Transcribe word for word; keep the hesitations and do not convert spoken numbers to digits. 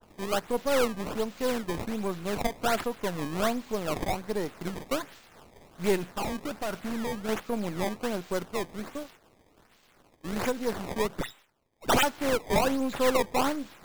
Si la copa de bendición que bendecimos no es acaso comunión con la sangre de Cristo, y el pan que partimos no es comunión con el cuerpo de Cristo, dice el diecisiete, ya que hay un solo pan,